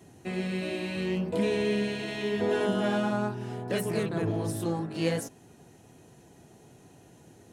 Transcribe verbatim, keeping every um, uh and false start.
Desde el hermoso guía